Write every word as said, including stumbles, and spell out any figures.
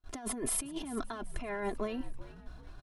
Doesn't see him, apparently.